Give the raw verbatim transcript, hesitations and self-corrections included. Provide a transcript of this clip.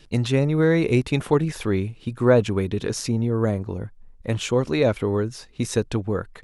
In January eighteen forty-three, he graduated as senior wrangler, and shortly afterwards he set to work.